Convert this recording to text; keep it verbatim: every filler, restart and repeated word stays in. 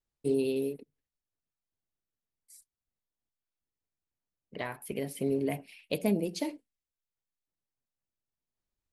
E grazie, grazie mille. E te invece?